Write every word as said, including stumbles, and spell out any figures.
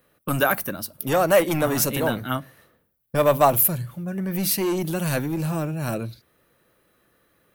Under akten alltså? Ja, nej, innan ja, vi satt innan, igång. Ja. Jag bara, varför? Hon bara, men vi säger illa det här, vi vill höra det här.